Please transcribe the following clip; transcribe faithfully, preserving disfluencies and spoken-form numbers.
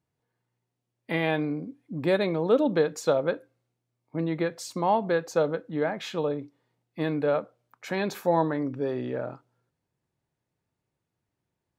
And getting little bits of it, when you get small bits of it, you actually end up transforming the uh,